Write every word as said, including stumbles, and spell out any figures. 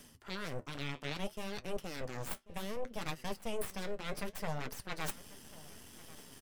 Pine and our mannequin and candles. Then get a fifteen stem bunch of tulips for just